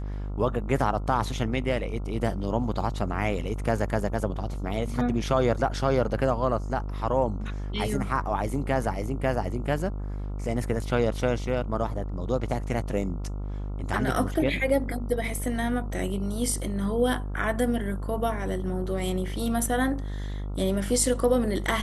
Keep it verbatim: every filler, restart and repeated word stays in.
وجيت عرضتها على السوشيال ميديا، لقيت ايه ده، نوران متعاطفه معايا، لقيت كذا كذا كذا متعاطف معايا، لقيت حد مم. بيشير، لا شير ده كده غلط، لا حرام، عايزين ايوه. حق وعايزين كذا عايزين كذا عايزين كذا. تلاقي ناس كده تشير شير شير مره واحده الموضوع بتاعك طلع ترند. انت عندك انا اكتر مشكله. حاجة بجد بحس انها ما بتعجبنيش ان هو عدم الرقابة على الموضوع. يعني في مثلا، يعني ما فيش رقابة من الاهل